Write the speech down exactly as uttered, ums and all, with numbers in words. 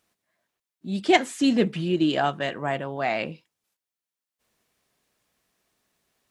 you can't see the beauty of it right away.